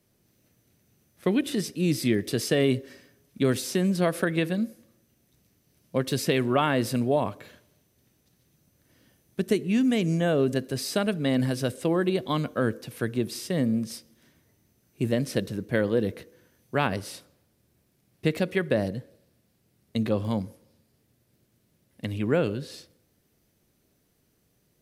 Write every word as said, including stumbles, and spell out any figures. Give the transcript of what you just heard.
For which is easier, to say, your sins are forgiven, or to say, rise and walk? But that you may know that the Son of Man has authority on earth to forgive sins, he then said to the paralytic, rise, pick up your bed, and go home. And he rose